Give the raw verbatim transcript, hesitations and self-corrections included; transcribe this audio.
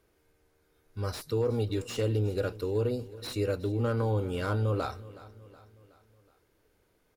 Ma stormi di uccelli migratori si radunano ogni anno là.